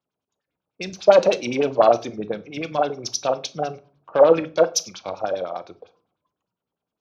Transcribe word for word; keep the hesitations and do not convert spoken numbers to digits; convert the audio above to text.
In zweiter Ehe war sie mit dem ehemaligen Stuntman Curly Batson verheiratet.